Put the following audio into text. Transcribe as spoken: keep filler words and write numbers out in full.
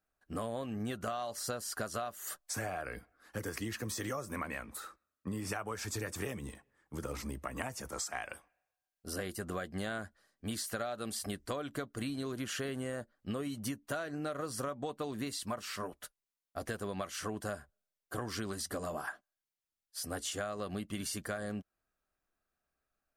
но он не дался, сказав: «Сэр, это слишком серьезный момент. Нельзя больше терять времени. Вы должны понять это, сэр». За эти два дня мистер Адамс не только принял решение, но и детально разработал весь маршрут. От этого маршрута кружилась голова. Сначала мы пересекаем